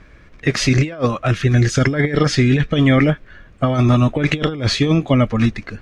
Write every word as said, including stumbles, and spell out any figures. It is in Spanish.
Exiliado al finalizar la Guerra Civil Española, abandonó cualquier relación con la política.